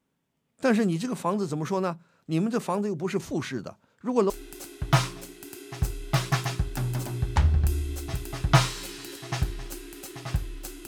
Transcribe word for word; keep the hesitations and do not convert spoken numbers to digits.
但是你这个房子怎么说呢？你们这房子又不是复式的，如果楼